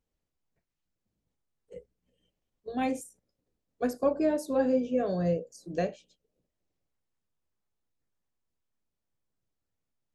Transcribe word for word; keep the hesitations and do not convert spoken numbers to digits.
Mas, mas qual que é a sua região? É Sudeste?